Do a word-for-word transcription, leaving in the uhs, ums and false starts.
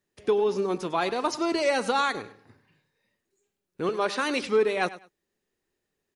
Dosen und so weiter. Was würde er sagen? Nun, wahrscheinlich würde er